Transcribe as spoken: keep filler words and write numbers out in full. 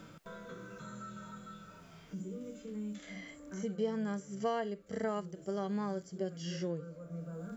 тебя назвали правда поломала тебя джой